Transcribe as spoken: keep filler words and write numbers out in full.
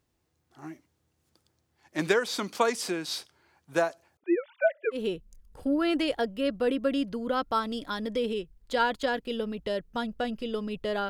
All right? And there's some places that the effective खूहें दे अग्गे बड़ी बड़ी दूरा पानी आह्नदे हे चार चार किलोमीटर पंज पंज किलोमीटर